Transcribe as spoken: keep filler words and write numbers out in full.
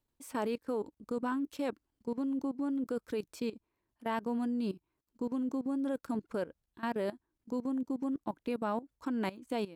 सारिखौ गोबां खेब गुबुन गुबुन गोख्रैथि रागमनि गुबुन गुबुन रोखोमफोर आरो गुबुन गुबुन अक्टेवआव खननाय जायो।